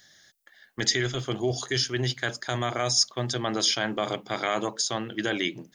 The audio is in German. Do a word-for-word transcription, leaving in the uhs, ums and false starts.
Mit Hilfe von Hochgeschwindigkeitskameras konnte man das scheinbare Paradoxon widerlegen.